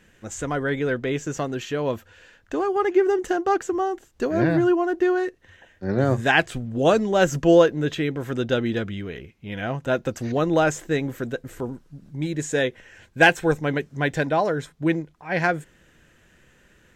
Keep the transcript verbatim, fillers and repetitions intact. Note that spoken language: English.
a semi-regular basis on the show of, do I want to give them ten bucks a month? Do I yeah. really want to do it? I know. That's one less bullet in the chamber for the W W E. You know, that that's one less thing for the, for me to say that's worth my my ten dollars when I have